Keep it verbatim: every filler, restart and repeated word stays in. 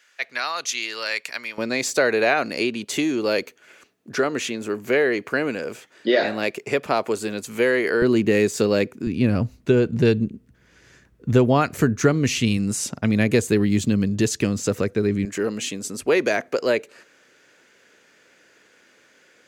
technology, like, I mean, when they started out in eighty-two, like, drum machines were very primitive. Yeah. And, like, hip-hop was in its very early days, so, like, you know, the the the want for drum machines, I mean, I guess they were using them in disco and stuff like that. They've used drum machines since way back, but, like,